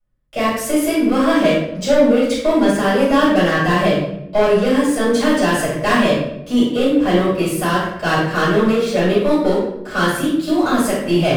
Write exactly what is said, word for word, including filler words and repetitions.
Capsaicin वह है जो मिर्च को मसालेदार बनाता है, और यह समझा जा सकता है कि इन फलों के साथ कारखानों में श्रमिकों को खांसी क्यों आ सकती है।